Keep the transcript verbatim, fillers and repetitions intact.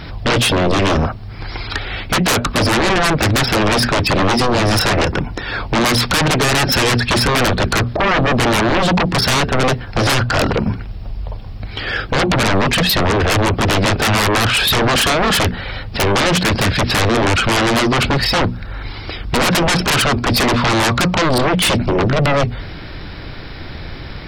Очень удивило. Итак, позвонили вам, тогда с английского телевидения за советом. У нас в кадре говорят советские самолеты. Какую вы бы нам музыку посоветовали за кадром? Ну, лучше всего, наверное, подойдет марш все выше и выше, тем более, что это официальный марш военно-воздушных сил. Меня тогда спрашивают по телефону, а как он звучит, не могли бы вы